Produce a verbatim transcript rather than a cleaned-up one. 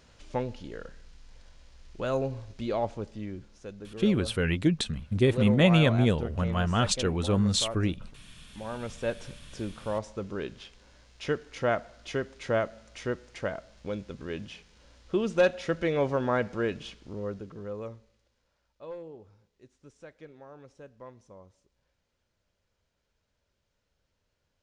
funkier. Well, be off with you, said the gorilla. She was very good to me and gave me many a meal when my master was on the spree. Marmoset to cross the bridge. Trip, trap, trip, trap, trip, trap, went the bridge. Who's that tripping over my bridge? Roared the gorilla. Oh, it's the second marmoset bum sauce.